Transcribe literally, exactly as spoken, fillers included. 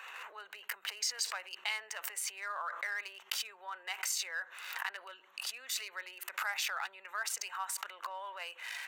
will be completed by the end of this year or early Q one next year, and it will hugely relieve the pressure on University Hospital Galway